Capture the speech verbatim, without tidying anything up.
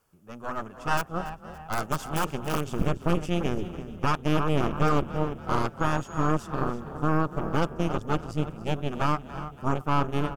Then going over to chapel. Uh, this week I'm doing some good preaching, and God gave me a good uh, crash course on clear conducting as much as He can give me in about forty-five minutes.